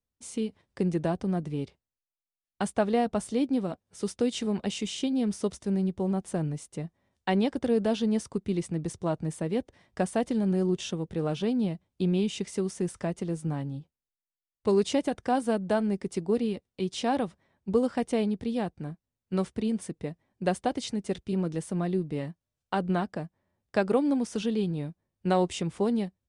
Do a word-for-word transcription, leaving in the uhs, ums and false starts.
Си, кандидату на дверь. Оставляя последнего с устойчивым ощущением собственной неполноценности, а некоторые даже не скупились на бесплатный совет касательно наилучшего приложения, имеющихся у соискателя знаний. Получать отказы от данной категории эйч ар-ов было хотя и неприятно, но в принципе достаточно терпимо для самолюбия. Однако, к огромному сожалению, на общем фоне